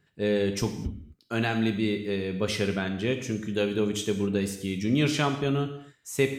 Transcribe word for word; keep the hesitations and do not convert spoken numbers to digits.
Ee, çok önemli bir e, başarı bence. Çünkü Davidovich de burada eski junior şampiyonu. Sepp